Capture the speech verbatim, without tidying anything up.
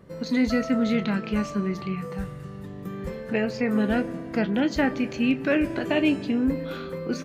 उसने जैसे मुझे डाकिया समझ लिया था। मैं उसे मना करना चाहती थी पर पता नहीं क्यों